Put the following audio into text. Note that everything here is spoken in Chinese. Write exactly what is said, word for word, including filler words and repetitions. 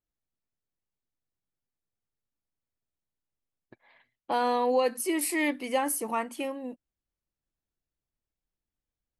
嗯，我就是比较喜欢听